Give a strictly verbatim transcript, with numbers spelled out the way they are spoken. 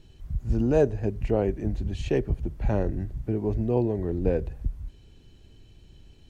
The lead had dried into the shape of the pan, but it was no longer lead.